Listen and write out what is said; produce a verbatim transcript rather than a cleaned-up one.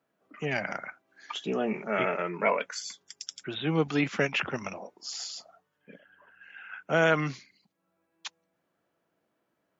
Yeah. Stealing um, relics. Presumably French criminals. Yeah. Um.